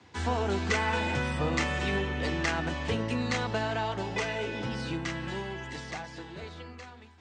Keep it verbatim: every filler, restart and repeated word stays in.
Photograph of you, and I've been thinking about all the ways you move. This isolation got me